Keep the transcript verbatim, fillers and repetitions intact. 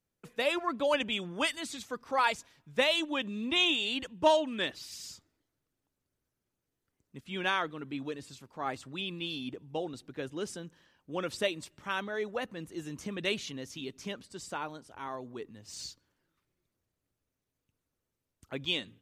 if they were going to be witnesses for Christ, they would need boldness. If you and I are going to be witnesses for Christ, we need boldness because, listen, one of Satan's primary weapons is intimidation as he attempts to silence our witness. Again,